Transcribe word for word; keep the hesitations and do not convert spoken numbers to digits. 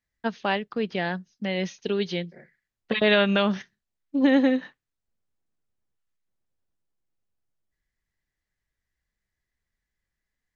a Falco y ya me destruyen. Pero no.